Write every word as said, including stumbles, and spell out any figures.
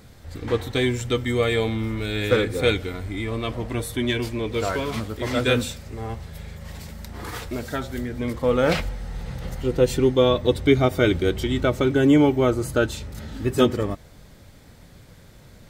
Bo tutaj już dobiła ją e, felga. felga i ona po prostu nierówno doszła. Tak, i widać na, na każdym jednym kole, że ta śruba odpycha felgę, czyli ta felga nie mogła zostać wycentrowana.